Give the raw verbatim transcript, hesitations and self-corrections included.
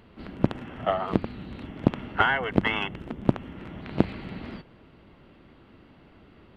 Uh, I would be